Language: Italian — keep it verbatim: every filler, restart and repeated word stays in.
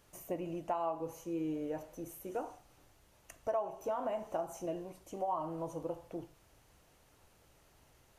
sterilità così artistica, però ultimamente, anzi nell'ultimo anno soprattutto,